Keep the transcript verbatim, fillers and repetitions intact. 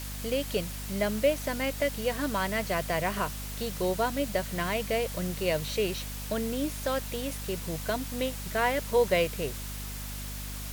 लेकिन, लंबे समय तक यह माना जाता रहा कि गोवा में दफनाए गए उनके अवशेष उन्नीस सौ तीस के भूकंप में गायब हो गए थे।